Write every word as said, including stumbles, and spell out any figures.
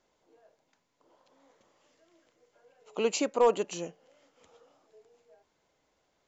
включи продиджи